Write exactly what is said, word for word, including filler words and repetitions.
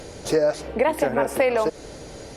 Gracias, gracias Marcelo.